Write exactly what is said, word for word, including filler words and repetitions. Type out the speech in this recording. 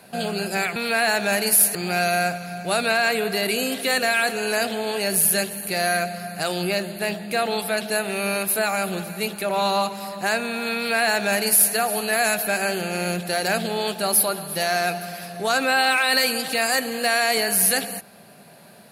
الأعمى من اسمى وما يدريك لعله يزكى أو يذكر فتنفعه الذكرى أما من استغنى فأنت له تصدى وما عليك ألا يزكى